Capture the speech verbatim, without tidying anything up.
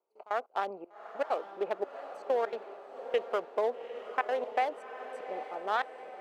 park on Union Road. We have a story for both hiring events online.